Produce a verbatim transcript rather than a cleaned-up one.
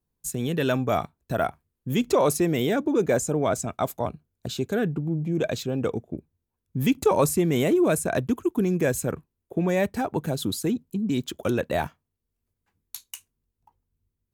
sanye da lamba tara. Victor Osimhen ya buga gasar wasan AFCON a shekarar dubu biyu da ashirin da uku. Victor Osimhen ya yi wasa a duk rukunin gasar kuma ya taɓuka sosai inda ya ci ƙwallo ɗaya.